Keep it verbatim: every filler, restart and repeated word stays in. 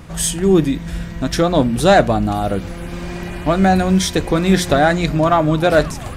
su ljudi, znači ono, zajeban narod. On mene unište ko ništa, ja njih moram udarati